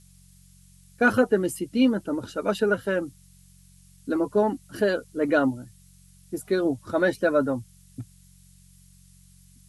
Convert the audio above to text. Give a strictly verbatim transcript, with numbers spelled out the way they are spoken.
ככה אתם מסיטים את המחשבה שלכם למקום אחר לגמרי. תזכרו, חמש לב אדום.